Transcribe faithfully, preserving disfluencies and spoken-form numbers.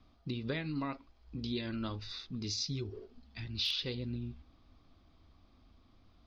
The event marked the end of the Sioux and Cheyenne